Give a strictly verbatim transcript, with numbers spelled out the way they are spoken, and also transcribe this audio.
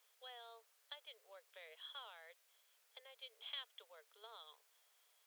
Well, I didn't work very hard, and I didn't have to work long.